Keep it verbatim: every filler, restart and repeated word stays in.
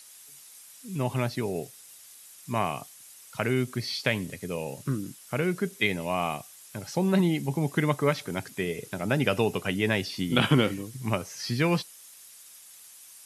の話をまあ軽くしたいんだけど、うん、軽くっていうのはなんかそんなに僕も車詳しくなくてなんか何がどうとか言えないし、まあ市場